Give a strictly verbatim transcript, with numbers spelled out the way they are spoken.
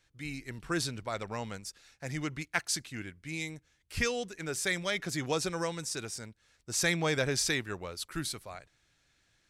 be imprisoned by the Romans, and he would be executed, being killed in the same way, because he wasn't a Roman citizen, the same way that his Savior was, crucified.